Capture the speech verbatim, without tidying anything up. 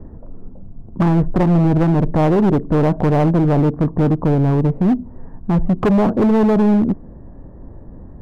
maestra Minerva Mercado, directora coral del Ballet Folclórico de la U D G, así como el bailarín